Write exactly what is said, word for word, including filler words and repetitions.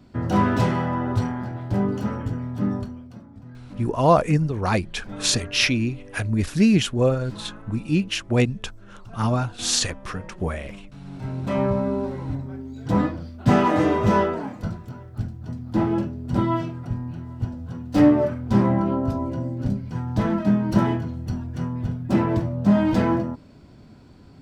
"You are in the right," said she, and with these words we each went our separate way.